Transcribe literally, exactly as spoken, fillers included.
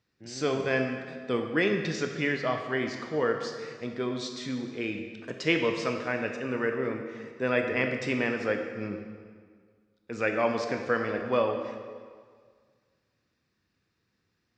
So then the ring disappears off Ray's corpse and goes to a, a table of some kind that's in the red room. Then like the amputee man is like, hmm. Is like almost confirming like, well,